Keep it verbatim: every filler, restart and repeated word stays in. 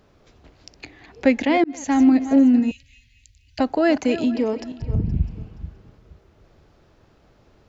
Поиграем в самый умный. Какой это идет?